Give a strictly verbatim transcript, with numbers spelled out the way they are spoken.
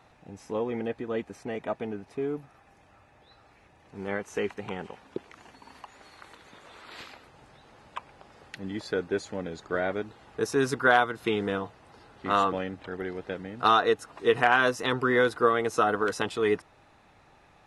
and slowly manipulate the snake up into the tube, and there it's safe to handle. And you said this one is gravid? This is a gravid female. Can you explain um, to everybody what that means? Uh, it's, it has embryos growing inside of her. Essentially, it's